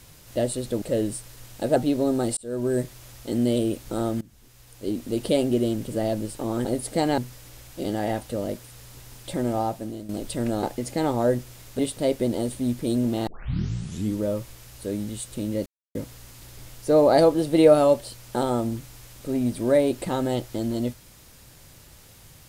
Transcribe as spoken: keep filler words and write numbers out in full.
that's just because I've had people in my server and they um they they can't get in because I have this on. It's kind of, and I have to like turn it off and then like turn it on. It's kind of hard. Just type in S V ping map zero. So you just change that to zero. So I hope this video helped. Um, please rate, comment, and then if